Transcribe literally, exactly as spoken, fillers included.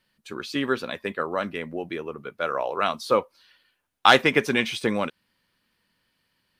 to receivers, and I think our run game will be a little bit better all around. So I think it's an interesting one.